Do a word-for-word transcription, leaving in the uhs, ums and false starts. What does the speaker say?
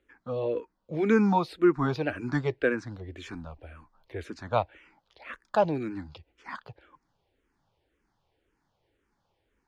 어, 우는 모습을 보여서는 안 되겠다는 생각이 드셨나 봐요. 그래서 제가 약간 우는 연기, 약간